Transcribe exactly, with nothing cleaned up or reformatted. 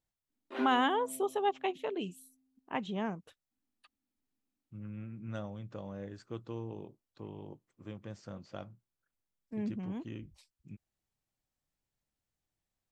Mas você vai ficar infeliz. Adianta. Hum, Não, então, é isso que eu tô, tô venho pensando, sabe? Que tipo, Uhum. que